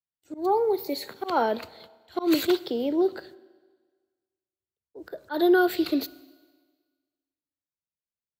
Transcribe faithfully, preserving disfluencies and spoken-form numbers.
What's wrong with this card? Tom Hickey, look. look. I don't know if you can...